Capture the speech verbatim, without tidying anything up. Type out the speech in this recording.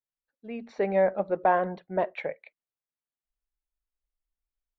Lead singer of the band Metric.